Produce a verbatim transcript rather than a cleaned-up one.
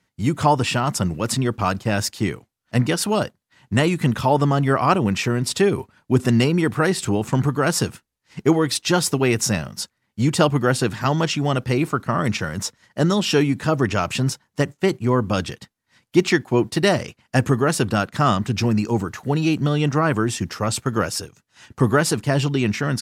You call the shots on what's in your podcast queue. And guess what? Now you can call them on your auto insurance too with the Name Your Price tool from Progressive. It works just the way it sounds. You tell Progressive how much you want to pay for car insurance, and they'll show you coverage options that fit your budget. Get your quote today at Progressive dot com to join the over twenty-eight million drivers who trust Progressive. Progressive Casualty Insurance